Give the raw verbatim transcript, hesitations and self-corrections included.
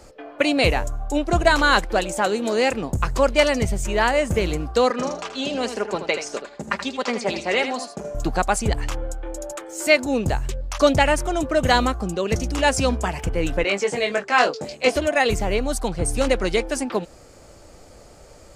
Primera, un programa actualizado y moderno, acorde a las necesidades del entorno y nuestro contexto. Aquí potencializaremos tu capacidad. Segunda, contarás con un programa con doble titulación para que te diferencies en el mercado. Esto lo realizaremos con gestión de proyectos en común.